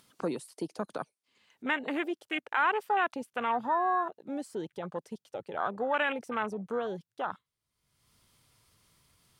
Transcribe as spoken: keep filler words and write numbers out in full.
på just TikTok då. Men hur viktigt är det för artisterna att ha musiken på TikTok idag? Går det liksom ens att breaka?